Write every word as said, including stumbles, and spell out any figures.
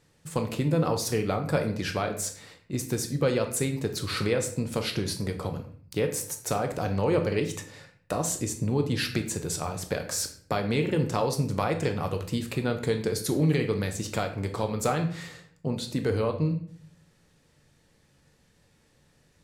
Von Kindern aus Sri Lanka in die Schweiz ist es über Jahrzehnte zu schwersten Verstößen gekommen. Jetzt zeigt ein neuer Bericht, das ist nur die Spitze des Eisbergs. Bei mehreren tausend weiteren Adoptivkindern könnte es zu Unregelmäßigkeiten gekommen sein und die Behörden